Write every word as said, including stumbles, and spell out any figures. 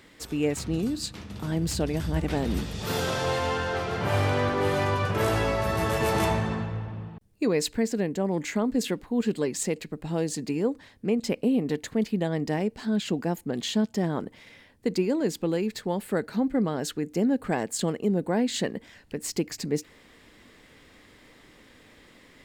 S B S News, I'm Sonia Heidemann. U S President Donald Trump is reportedly set to propose a deal meant to end a twenty-nine day partial government shutdown. The deal is believed to offer a compromise with Democrats on immigration, but sticks to Mister